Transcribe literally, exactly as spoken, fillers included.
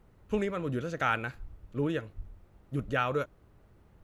พรุ่งนี้มันหมดหยุดราชการนะรู้ยังหยุดยาวด้วย